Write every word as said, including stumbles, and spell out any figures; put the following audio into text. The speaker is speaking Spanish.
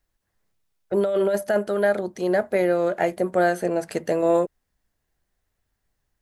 No, no es tanto una rutina, pero hay temporadas en las que tengo